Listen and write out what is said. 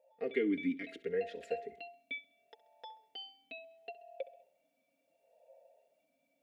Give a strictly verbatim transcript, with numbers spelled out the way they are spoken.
I'll go with the exponential setting.